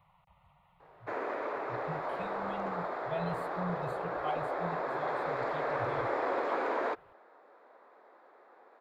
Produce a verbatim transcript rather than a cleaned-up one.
The Curcumin Valley School District High School is also located here.